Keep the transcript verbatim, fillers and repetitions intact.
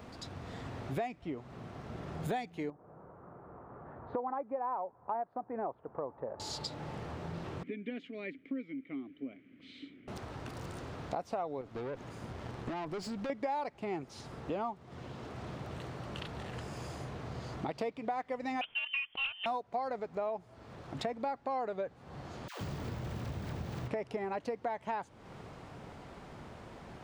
Thank you. Thank you. So when I get out, I have something else to protest. The industrialized prison complex. That's how we'll do it. Now, this is big data, Kens. You know? Am I taking back everything I... No, part of it, though. I'm taking back part of it. Okay, Ken, I take back half.